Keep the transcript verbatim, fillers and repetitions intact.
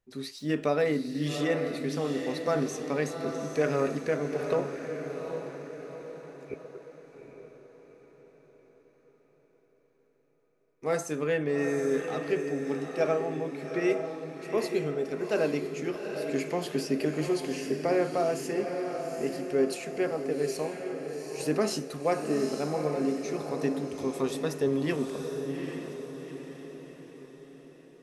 Tout ce qui est pareil, l'hygiène, parce que ça, on n'y pense pas, mais c'est pareil, ça peut être hyper, euh, hyper important. Ouais, c'est vrai, mais après, pour littéralement m'occuper, je pense que je me mettrais peut-être à la lecture, parce que je pense que c'est quelque chose que je fais pas, pas assez, et qui peut être super intéressant. Je sais pas si toi, t'es vraiment dans la lecture quand t'es toute... Enfin, je sais pas si t'aimes lire ou pas.